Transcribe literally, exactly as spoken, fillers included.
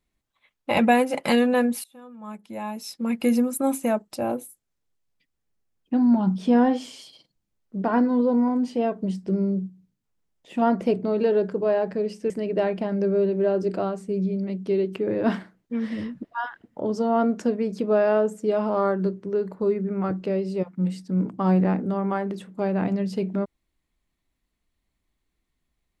E, bence en önemlisi şu an makyaj. Makyajımızı nasıl yapacağız? Ya makyaj ben o zaman şey yapmıştım. Şu an teknoyla rakı bayağı karıştırısına giderken de böyle birazcık asi giyinmek gerekiyor ya. Hı hı. O zaman tabii ki bayağı siyah ağırlıklı koyu bir makyaj yapmıştım. Eyeliner. Normalde çok eyeliner çekmem.